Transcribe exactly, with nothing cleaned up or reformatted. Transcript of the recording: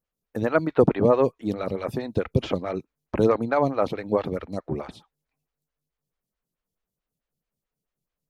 En el ámbito privado y en la relación interpersonal predominaban las lenguas vernáculas.